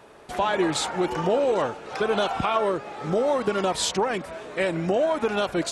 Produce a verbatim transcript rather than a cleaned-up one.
Fighters with more than enough power, more than enough strength, and more than enough experience.